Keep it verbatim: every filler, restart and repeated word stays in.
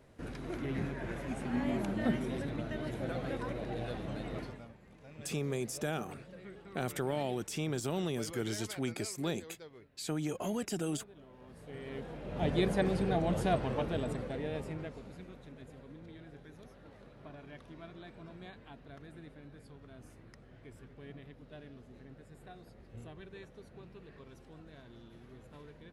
Teammates down. After all, a team is only as good as its weakest link. So you owe it to those... Ayer se anunció una bolsa por parte de la Secretaría de Hacienda cuatrocientos ochenta y cinco mil millones de pesos para reactivar la economía a través de diferentes obras que se pueden ejecutar en los diferentes estados. Saber de estos cuántos le corresponde al estado de Querétaro.